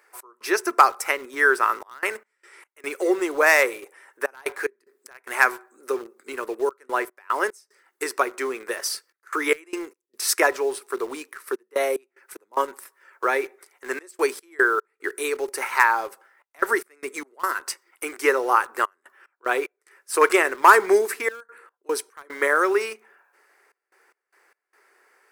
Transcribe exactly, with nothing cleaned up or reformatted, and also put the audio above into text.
for just about ten years online, and the only way that I could that I can have the you know the work and life balance is by doing this, creating schedules for the week, for the day, for the month, right? And then this way here, you're able to have everything that you want and get a lot done, right? So again, my move here was primarily